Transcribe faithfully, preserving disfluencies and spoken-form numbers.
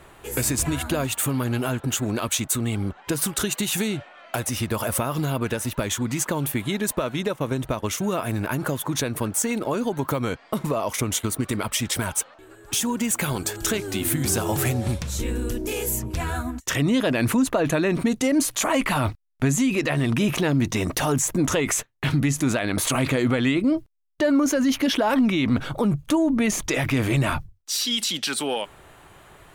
Es ist nicht leicht, von meinen alten Schuhen Abschied zu nehmen. Das tut richtig weh. Als ich jedoch erfahren habe, dass ich bei Schuhdiscount für jedes Paar wiederverwendbare Schuhe einen Einkaufsgutschein von zehn Euro bekomme, war auch schon Schluss mit dem Abschiedsschmerz. Schuhdiscount trägt die Füße auf Händen. Trainiere dein Fußballtalent mit dem Striker. Besiege deinen Gegner mit den tollsten Tricks. Bist du seinem Striker überlegen? Dann muss er sich geschlagen geben und du bist der Gewinner.